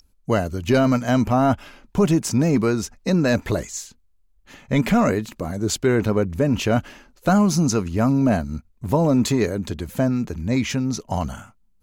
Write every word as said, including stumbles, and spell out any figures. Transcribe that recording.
where the German Empire put its neighbours in their place. Encouraged by the spirit of adventure, thousands of young men volunteered to defend the nation's honour.